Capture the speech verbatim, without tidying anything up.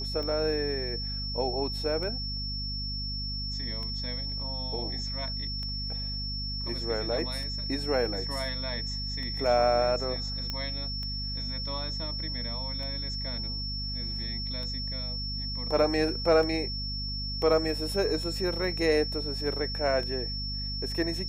gusta la de oh oh siete? Sí, oh oh siete o oh. Isra- ¿Cómo Israelites? Es que se llama esa? Israelites. Israelites, sí. Claro. Israelites es, es buena. Es de toda esa primera ola del ska, ¿no? Es bien clásica, importante. Para mí, para mí, para mí eso, eso sí es reggaeton, eso sí es recalle. Es que ni siquiera